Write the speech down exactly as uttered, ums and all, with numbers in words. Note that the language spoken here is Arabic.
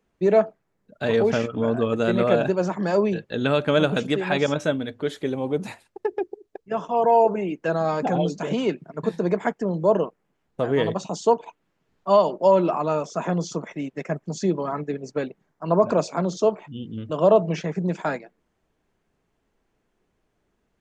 كبيره، ايوه فاهم بخش ما الموضوع ده، اللي الدنيا كانت هو بتبقى زحمه قوي. اللي هو كمان لو ما كنتش هتجيب بتلاقي حاجه ناس. مثلا من الكشك اللي موجود. يا خرابي، ده انا كان عايز إيه؟ مستحيل، انا كنت بجيب حاجتي من بره. يعني انا طبيعي. بصحى الصبح. اه واقول على صحيان الصبح دي، ده كانت مصيبه عندي بالنسبه لي. انا لا. بكره صحيان الصبح م- م. لغرض مش هيفيدني في حاجه.